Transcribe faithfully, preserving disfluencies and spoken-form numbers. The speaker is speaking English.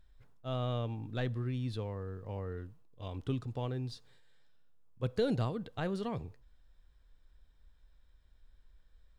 um, libraries or, or um, tool components. But turned out I was wrong.